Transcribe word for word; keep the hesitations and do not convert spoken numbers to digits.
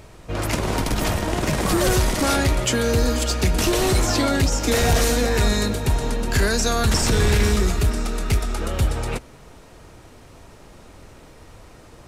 Might drift against your skin, 'cause honestly